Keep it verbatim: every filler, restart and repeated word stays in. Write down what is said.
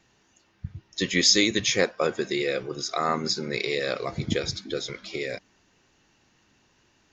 Did you see the chap over there with his arms in the air like he just doesn't care?